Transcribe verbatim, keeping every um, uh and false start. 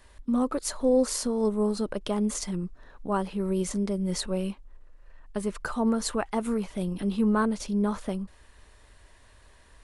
Margaret's whole soul rose up against him while he reasoned in this way, as if commerce were everything and humanity nothing.